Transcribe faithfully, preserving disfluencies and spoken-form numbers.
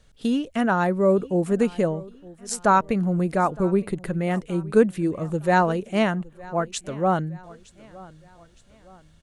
He and I rode over the hill, stopping when we got where we could command a good view of the valley and watch the run.